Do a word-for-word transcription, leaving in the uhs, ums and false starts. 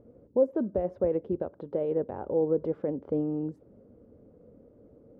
What's the best way to keep up to date about all the different things